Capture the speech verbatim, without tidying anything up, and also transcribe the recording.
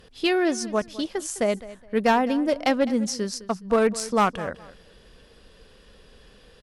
Here is what he has said regarding the evidences of bird slaughter.